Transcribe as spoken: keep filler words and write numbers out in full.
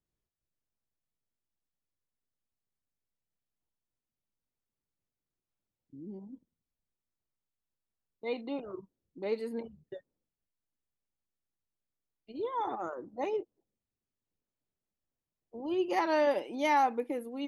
Mhm. They do. They just need to, yeah, they we gotta, yeah, because we